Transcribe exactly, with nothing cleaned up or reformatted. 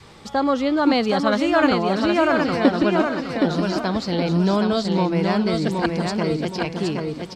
Estamos yendo a medias, ahora sí, ahora no, ahora sí, ahora no. Bueno, nosotros estamos en el no nos moverán de distritos que ha dicho aquí.